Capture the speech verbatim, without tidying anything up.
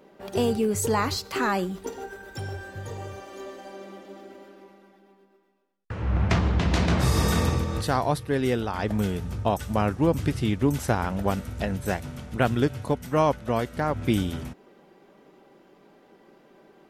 เอ ยู สแลช ไทยชาวออสเตรเลียหลายหมื่นออกมาร่วมพิธีรุ่งสางวันแอนแซครำลึกครบรอบหนึ่งร้อยเก้าปี